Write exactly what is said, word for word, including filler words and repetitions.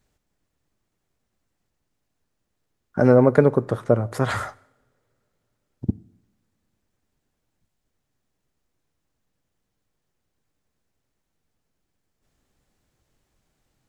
انا لو مكانه كنت اختارها بصراحة.